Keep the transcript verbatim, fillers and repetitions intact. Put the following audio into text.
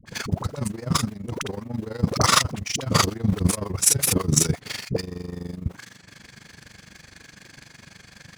הוא כתב ביחד עם דוקטור אלמוג בארץ, עם שני אחרים דבר לספר הזה.